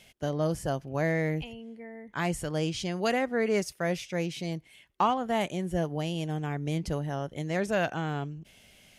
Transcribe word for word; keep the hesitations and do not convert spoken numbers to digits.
the low self-worth, anger, isolation, whatever it is, frustration, all of that ends up weighing on our mental health. And there's a, um,